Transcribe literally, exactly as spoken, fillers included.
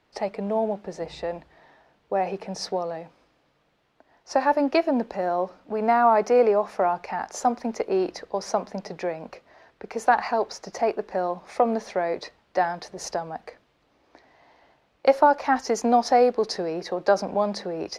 take a normal position where he can swallow. So having given the pill, we now ideally offer our cat something to eat or something to drink, because that helps to take the pill from the throat down to the stomach. If our cat is not able to eat or doesn't want to eat,